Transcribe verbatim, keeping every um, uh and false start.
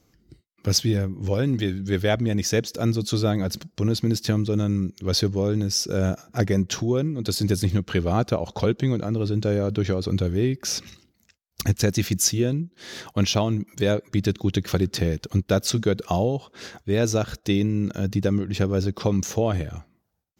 Was wir wollen, wir, wir werben ja nicht selbst an sozusagen als Bundesministerium, sondern was wir wollen ist äh, Agenturen, und das sind jetzt nicht nur private, auch Kolping und andere sind da ja durchaus unterwegs, zertifizieren und schauen, wer bietet gute Qualität. Und dazu gehört auch, wer sagt denen, die da möglicherweise kommen, vorher,